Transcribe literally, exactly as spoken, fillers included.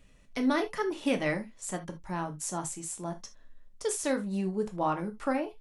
"Am I come hither," said the proud saucy slut, "to serve you with water, pray?"